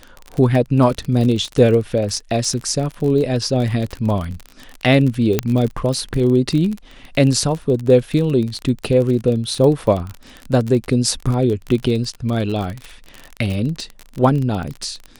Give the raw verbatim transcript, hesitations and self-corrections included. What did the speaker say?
who had not managed their affairs as successfully as I had mine, envied my prosperity and suffered their feelings to carry them so far that they conspired against my life. And one night,